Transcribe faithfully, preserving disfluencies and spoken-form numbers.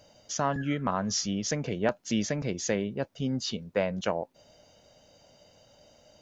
生於晚市星期一至星期四一天前訂座